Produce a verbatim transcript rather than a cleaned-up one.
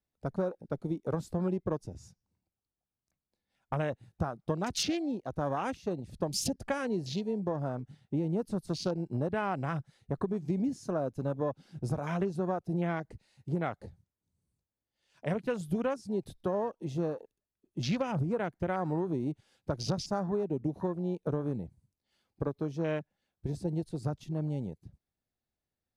Takové, takový roztomilý proces. Ale ta, to nadšení a ta vášeň v tom setkání s živým Bohem je něco, co se nedá na, jakoby vymyslet nebo zrealizovat nějak jinak. A já bych chtěl zdůraznit to, že živá víra, která mluví, tak zasahuje do duchovní roviny, protože, protože se něco začne měnit.